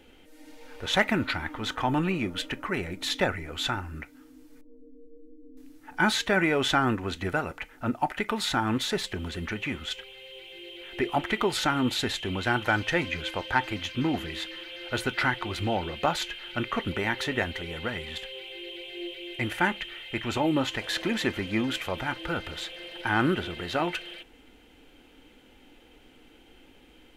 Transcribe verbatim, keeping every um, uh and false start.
The second track was commonly used to create stereo sound. As stereo sound was developed, an optical sound system was introduced. The optical sound system was advantageous for packaged movies, as the track was more robust and couldn't be accidentally erased. In fact, it was almost exclusively used for that purpose, and, as a result,